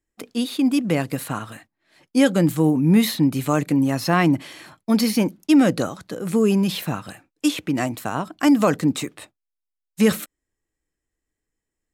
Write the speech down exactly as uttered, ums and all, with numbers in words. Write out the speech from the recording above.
ich in die Berge fahre. Irgendwo müssen die Wolken ja sein, und sie sind immer dort, wohin ich fahre. Ich bin einfach ein Wolkentyp. Wir